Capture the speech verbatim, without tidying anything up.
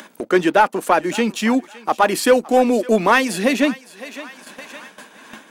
O candidato Fábio Gentil apareceu como o mais rejeitado.